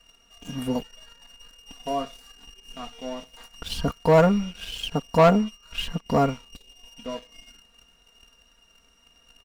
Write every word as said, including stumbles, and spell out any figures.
invoke horse, sakor, sakor, sakor, sakor, dog,